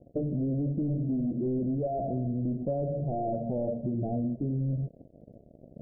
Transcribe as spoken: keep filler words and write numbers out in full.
is visiting the area in the first half of the nineteenth